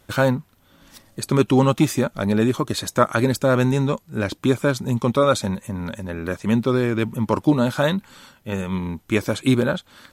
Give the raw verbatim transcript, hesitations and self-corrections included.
Jaén, este hombre tuvo noticia, alguien le dijo que se está, alguien estaba vendiendo las piezas encontradas en, en, en el yacimiento de, de en Porcuna, en Jaén, en piezas íberas,